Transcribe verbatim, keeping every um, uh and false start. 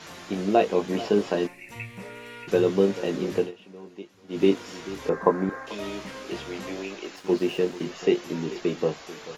In light of recent science developments and international de debates, the committee is reviewing its position, it said in its paper.